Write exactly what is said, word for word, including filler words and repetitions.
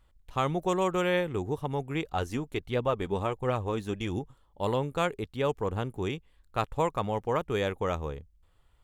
থাৰ্মোকলৰ দৰে লঘু সামগ্ৰী আজিও কেতিয়াবা ব্যৱহাৰ কৰা হয় যদিও অলংকাৰ এতিয়াও প্ৰধানকৈ কাঠৰ কামৰ পৰা তৈয়াৰ কৰা হয়।